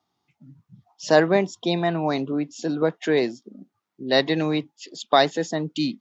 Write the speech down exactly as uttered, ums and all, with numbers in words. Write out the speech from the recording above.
Servants came and went with silver trays, laden with spices and tea.